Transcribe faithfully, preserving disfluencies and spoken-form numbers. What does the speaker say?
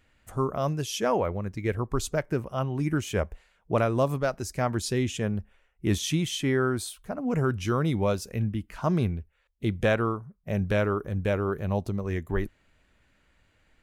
her on the show. I wanted to get her perspective on leadership. What I love about this conversation is she shares kind of what her journey was in becoming a better and better and better and ultimately a great